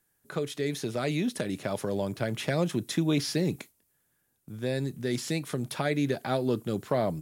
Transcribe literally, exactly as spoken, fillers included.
Coach Dave says, I used Tidy Cal for a long time, challenged with two-way sync. Then they sync from Tidy to Outlook, no problem.